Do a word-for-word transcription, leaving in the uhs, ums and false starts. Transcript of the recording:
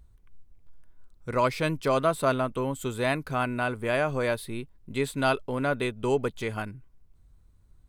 ਰੌਸ਼ਨ ਚੌਦਾਂ ਸਾਲਾਂ ਤੋਂ ਸੁਜ਼ੈਨ ਖਾਨ ਨਾਲ ਵਿਆਹਿਆ ਹੋਇਆ ਸੀ, ਜਿਸ ਨਾਲ ਉਨ੍ਹਾਂ ਦੇ ਦੋ ਬੱਚੇ ਹਨ।